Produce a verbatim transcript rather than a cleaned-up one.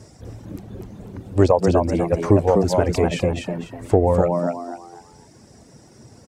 resulted in the approval of this medication for